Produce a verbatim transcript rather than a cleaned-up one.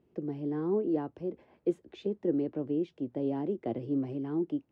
तो महिलाओं या फिर इस क्षेत्र में प्रवेश की तैयारी कर रही महिलाओं की